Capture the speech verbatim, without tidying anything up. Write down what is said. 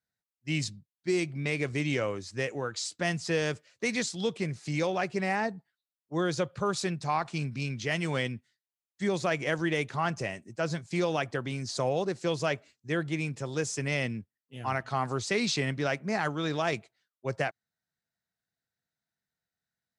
these big mega videos that were expensive. They just look and feel like an ad. Whereas a person talking, being genuine, feels like everyday content. It doesn't feel like they're being sold. It feels like they're getting to listen in yeah. on a conversation and be like, man, I really like what that